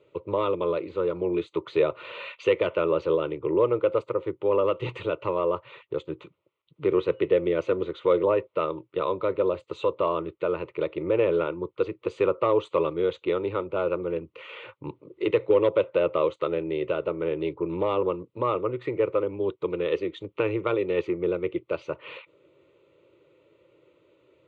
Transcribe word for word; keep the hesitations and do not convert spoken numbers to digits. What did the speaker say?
maailmalla isoja mullistuksia sekä tällaisella niin kuin luonnonkatastrofipuolella tietyllä tavalla, jos nyt virusepidemiaa semmoiseksi voi laittaa, ja on kaikenlaista sotaa nyt tällä hetkelläkin meneillään, mutta sitten siellä taustalla myöskin on ihan tämä tämmöinen, itse kun on opettajataustainen, niin tämä tämmöinen niin kuin maailman, maailman yksinkertainen muuttuminen esimerkiksi nyt näihin välineisiin, millä mekin tässä